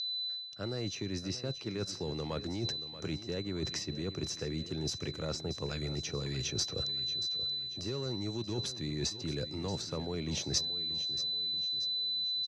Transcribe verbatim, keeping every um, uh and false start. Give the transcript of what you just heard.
Она и через десятки лет, словно магнит, притягивает к себе представительниц прекрасной половины человечества. Дело не в удобстве ее стиля, но в самой личности.